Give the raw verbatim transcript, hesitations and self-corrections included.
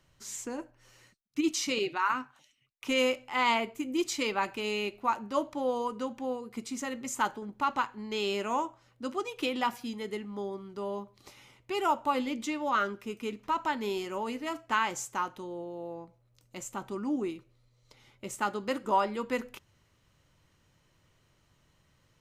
diceva che, eh, ti diceva che qua- dopo, dopo che ci sarebbe stato un papa nero, dopodiché la fine del mondo. Però poi leggevo anche che il papa nero in realtà è stato, è stato lui, è stato Bergoglio perché